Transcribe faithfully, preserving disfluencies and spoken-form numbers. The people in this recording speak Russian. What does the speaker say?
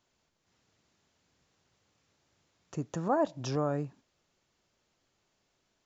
ты тварь джой